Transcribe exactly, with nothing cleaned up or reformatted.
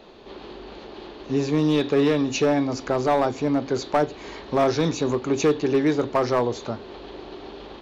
Извини, это я нечаянно сказал. Афина, ты спать ложимся, выключай телевизор, пожалуйста.